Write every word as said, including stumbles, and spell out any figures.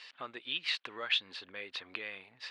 On the east, the Russians had made some gains.